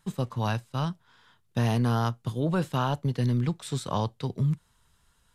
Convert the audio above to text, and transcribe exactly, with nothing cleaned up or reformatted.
Verkäufer bei einer Probefahrt mit einem Luxusauto um